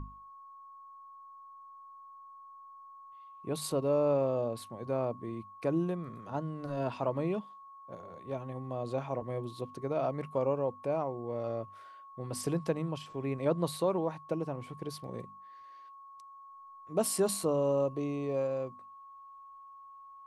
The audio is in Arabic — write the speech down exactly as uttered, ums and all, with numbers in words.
يسا ده اسمه ايه ده؟ بيتكلم عن حرامية. آه، يعني هما زي حرامية بالظبط كده، أمير كرارة وبتاع و- وممثلين تانيين مشهورين، إياد نصار وواحد تالت أنا مش فاكر اسمه ايه. بس يسا بي